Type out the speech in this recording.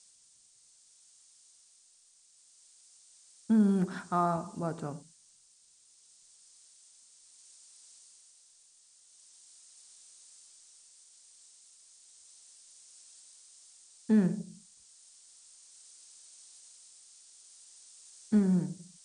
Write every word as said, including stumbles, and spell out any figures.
음, 아, 맞아. 음, 음.